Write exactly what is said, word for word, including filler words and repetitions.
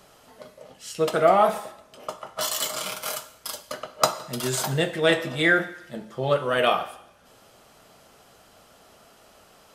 Slip it off and just manipulate the gear and pull it right off.